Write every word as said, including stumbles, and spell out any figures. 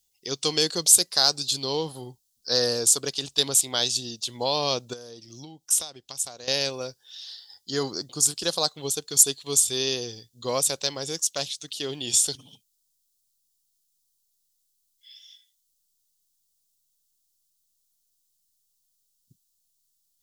Eu tô meio que obcecado de novo é, sobre aquele tema assim mais de, de moda, e look, sabe? Passarela. E eu, inclusive, queria falar com você porque eu sei que você gosta e é até mais expert do que eu nisso.